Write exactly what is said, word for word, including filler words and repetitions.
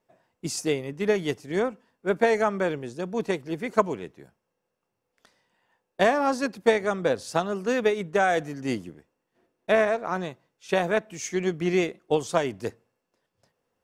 isteğini dile getiriyor ve Peygamberimiz de bu teklifi kabul ediyor. Eğer Hazreti Peygamber sanıldığı ve iddia edildiği gibi, eğer hani şehvet düşkünü biri olsaydı,